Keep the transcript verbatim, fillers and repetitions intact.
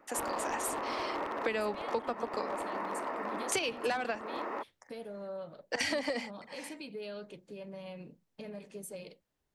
esas cosas. Pero Pues mira, poco a poco. tampoco, o sea, no sé, como ya es Sí, la verdad. cuestionable, pero sí, como ese video que tienen en el que se